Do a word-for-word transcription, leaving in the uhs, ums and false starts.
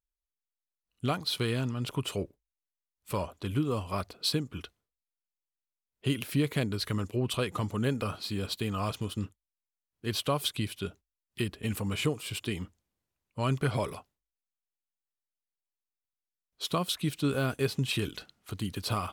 Langt sværere end man skulle tro, for det lyder ret simpelt. Helt firkantet skal man bruge tre komponenter, siger Sten Rasmussen. Et stofskifte, et informationssystem og en beholder. Stofskiftet er essentielt, fordi det tager